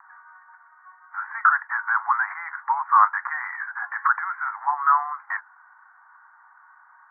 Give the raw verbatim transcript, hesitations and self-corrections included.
The secret is that when the Higgs boson decays, it produces well-known and